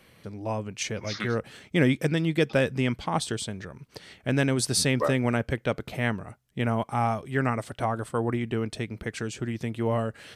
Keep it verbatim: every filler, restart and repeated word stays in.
and love and shit. Like you're, you know, and then you get the, the imposter syndrome. And then it was the same right. thing when I picked up a camera. You know, uh, you're not a photographer. What are you doing taking pictures? Who do you think you are?